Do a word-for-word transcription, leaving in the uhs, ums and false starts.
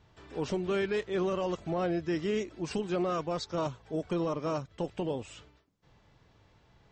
Ошондой эле эл аралык маанидеги ушул жана башка окуяларга токтолобуз.